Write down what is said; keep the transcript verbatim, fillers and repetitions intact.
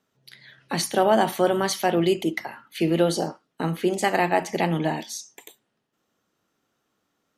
Es troba de forma esferulítica, fibrosa, amb fins agregats granulars.